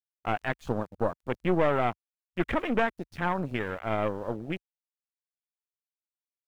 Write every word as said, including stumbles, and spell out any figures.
uh, excellent work. But you are uh, you're coming back to town here uh, a week.